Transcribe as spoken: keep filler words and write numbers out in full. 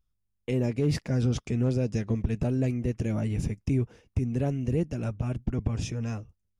En aquells casos que no s'haja completat l'any de treball efectiu, tindran dret a la part proporcional.